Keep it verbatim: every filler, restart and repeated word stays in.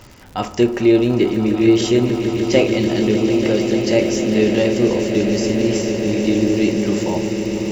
After clearing the immigration check and undergoing custom checks, the driver of the Mercedes we deliberate drove off.